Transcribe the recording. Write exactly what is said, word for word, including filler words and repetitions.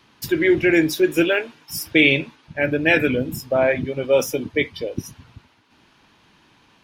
Distributed in Switzerland, Spain and the Netherlands by Universal Pictures.